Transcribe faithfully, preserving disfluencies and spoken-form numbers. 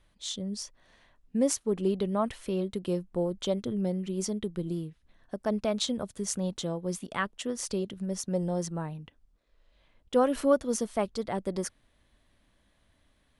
Miss Woodley did not fail to give both gentlemen reason to believe a contention of this nature was the actual state of Miss Milner's mind. Dorriforth was affected at the discovery